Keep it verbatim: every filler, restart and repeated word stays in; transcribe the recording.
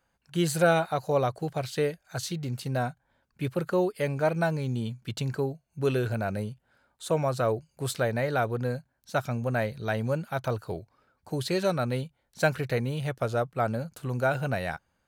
गिज्रा आखल-आखु फार्से आसि दिन्थिना बिफोरखौ एंगार नाङैनि बिथिंखौ बोलो होनानै समाजाव गुस्लायनाय लाबोनो जाखांबोनाय लाइमोन आथालखौ खौसे जानानै जांख्रिथायनि हेफाजाब लानो थुलुंगा होनाया।